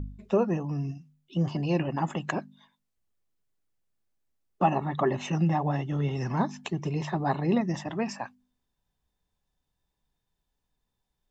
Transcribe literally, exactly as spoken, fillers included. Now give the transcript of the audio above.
de un ingeniero en África para recolección de agua de lluvia y demás, que utiliza barriles de cerveza.